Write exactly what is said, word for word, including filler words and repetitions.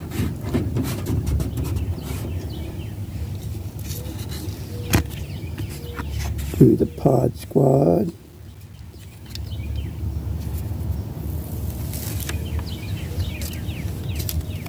To the Pod Squad.